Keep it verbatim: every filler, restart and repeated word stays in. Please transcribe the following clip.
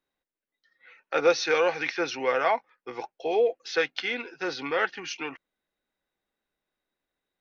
Ad as-iruḥ deg tazwara, beqqu, sakin, tazmert i usnulfu.